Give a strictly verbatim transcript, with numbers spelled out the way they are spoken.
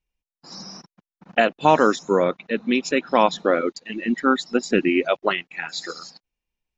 At Pottersbrook it meets a crossroads and enters the city of Lancaster.